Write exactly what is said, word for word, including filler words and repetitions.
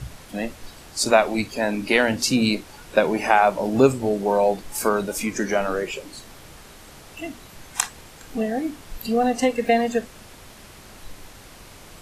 right? So that we can guarantee that we have a livable world for the future generations. Okay. Larry, do you want to take advantage of